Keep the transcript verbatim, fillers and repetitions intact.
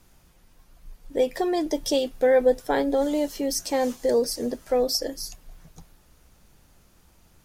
They commit the caper but find only a few scant bills in the process.